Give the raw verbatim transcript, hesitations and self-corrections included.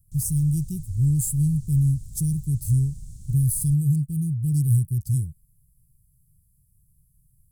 साङ्गीतिक हो स्विङ पनि चर्को थियो र सम्मोहन पनि बढिरहेको थियो।